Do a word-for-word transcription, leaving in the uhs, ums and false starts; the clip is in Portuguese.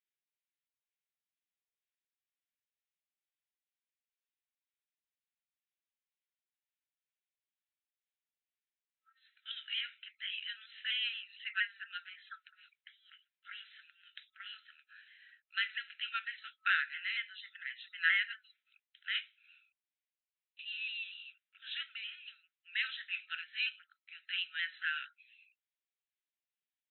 Eu que tenho, eu não sei se vai ser uma benção para o futuro, próximo, muito próximo, mas eu que tenho uma benção paga, né, do Gemini. Gemini é duplo, né? E o Gmail, o meu Gmail, por exemplo, que eu tenho essa